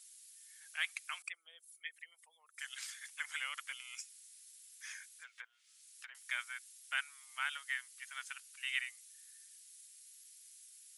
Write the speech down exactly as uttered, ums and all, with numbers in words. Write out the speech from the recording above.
Anche, anche me, me prima un poco porque el, el emulador del, del Dreamcast es tan malo que empiezan a hacer flickering.